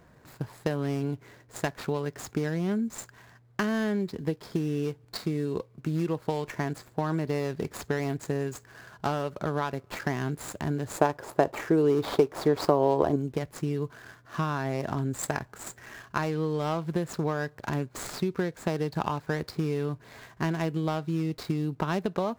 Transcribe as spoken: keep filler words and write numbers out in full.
fulfilling sexual experience and the key to beautiful, transformative experiences of erotic trance and the sex that truly shakes your soul and gets you high on sex. I love this work. I'm super excited to offer it to you, and I'd love you to buy the book